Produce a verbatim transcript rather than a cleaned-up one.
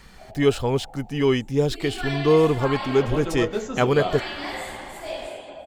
ভারতীয় সংস্কৃতি ও ইতিহাসকে সুন্দরভাবে তুলে ধরেছে এমন একটা